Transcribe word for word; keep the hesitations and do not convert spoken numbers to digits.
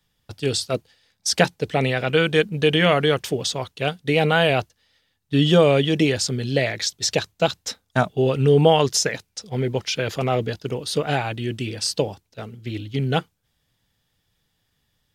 Att just att skatteplanerar du, det, det du gör, du gör två saker. Det ena är att du gör ju det som är lägst beskattat. Ja. Och normalt sett, om vi bortser från arbete då, så är det ju det staten vill gynna.